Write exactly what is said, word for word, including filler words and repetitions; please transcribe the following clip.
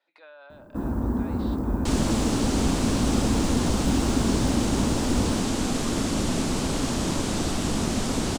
Ik, uh, uh, Matthijs, uh...